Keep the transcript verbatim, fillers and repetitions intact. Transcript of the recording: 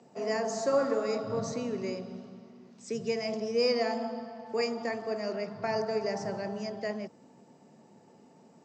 Solo es posible si quienes lideran cuentan con el respaldo y las herramientas necesarias